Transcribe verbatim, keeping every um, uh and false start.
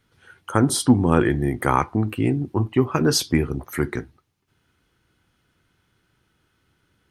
Kannst du mal in den Garten gehen und Johannisbeeren pflücken?